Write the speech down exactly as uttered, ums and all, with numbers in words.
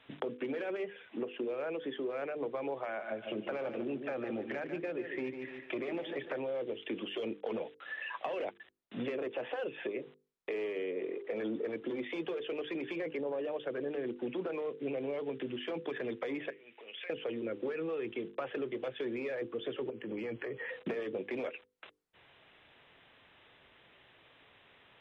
por primera vez los ciudadanos y ciudadanas nos vamos a enfrentar a la pregunta democrática de si queremos esta nueva Constitución o no. Ahora, de rechazarse eh, en, el, en el plebiscito, eso no significa que no vayamos a tener en el futuro no, una nueva Constitución, pues en el país hay un consenso, hay un acuerdo de que pase lo que pase hoy día, el proceso constituyente debe continuar.